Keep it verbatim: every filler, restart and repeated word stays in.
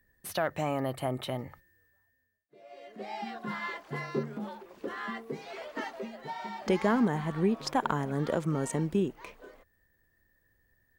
Start paying attention. Da Gama had reached the island of Mozambique.